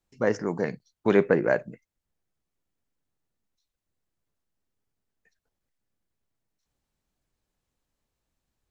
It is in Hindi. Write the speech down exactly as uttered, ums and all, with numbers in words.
बाईस लोग हैं पूरे परिवार में।